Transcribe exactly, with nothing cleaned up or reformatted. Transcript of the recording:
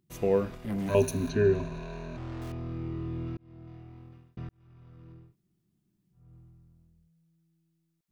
Four and wealth material.